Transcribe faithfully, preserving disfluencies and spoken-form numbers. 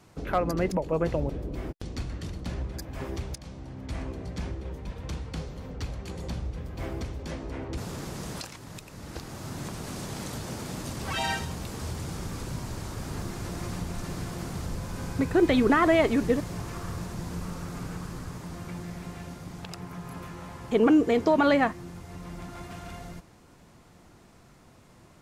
เข้ามันไม่บอกว่าไม่ตรงไม่ขึ้นแต่อยู่หน้าเลยอ่ะหยุดเดี๋ยวเห็นมันเห็นตัวมันเลยค่ะ